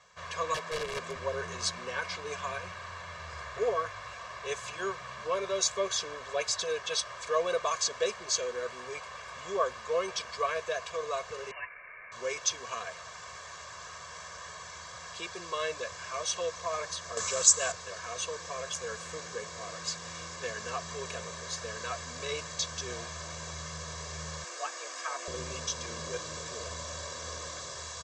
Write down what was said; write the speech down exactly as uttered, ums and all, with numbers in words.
tell that body if the water is naturally high, or if you're one of those folks who likes to just throw in a box of baking soda every week, you are going to drive that total alkalinity way too high. Keep in mind that household products are just that. They're household products, they're food grade products. They're not pool chemicals. They're not made to do what you properly need to do with the pool.